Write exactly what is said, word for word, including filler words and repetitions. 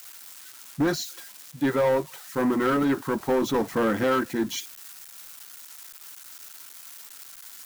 Mist developed from an earlier proposal for a heritage